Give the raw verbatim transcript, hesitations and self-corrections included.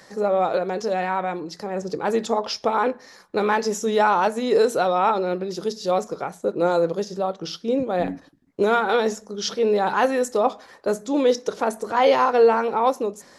Aber er meinte, ja, ja, aber ich kann mir das mit dem Assi-Talk sparen. Und dann meinte ich so, ja, Assi ist aber, und dann bin ich richtig ausgerastet, ne? Also ich habe richtig laut geschrien, weil, ne, ich habe geschrien, ja, Assi ist doch, dass du mich fast drei Jahre lang ausnutzt.